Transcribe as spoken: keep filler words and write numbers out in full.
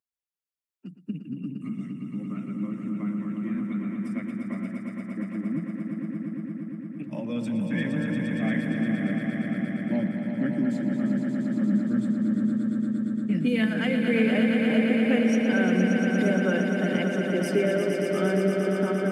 All those in favor? Yeah, I agree. I, I think because um, we have a, an ex officio on the conference.